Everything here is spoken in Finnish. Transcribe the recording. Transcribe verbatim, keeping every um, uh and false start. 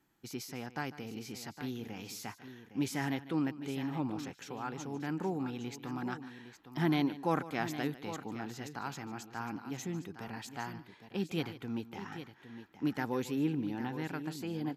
ja taiteellisissa piireissä, missä hänet tunnettiin homoseksuaalisuuden ruumiillistumana, hänen korkeasta yhteiskunnallisesta asemastaan ja syntyperästään ei tiedetty mitään, mitä voisi ilmiönä verrata siihen,